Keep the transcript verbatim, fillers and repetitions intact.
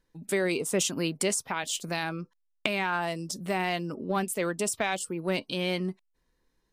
very efficiently dispatched them. And then once they were dispatched, we went in